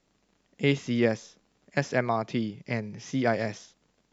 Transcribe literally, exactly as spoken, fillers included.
A C S S M R T and C I S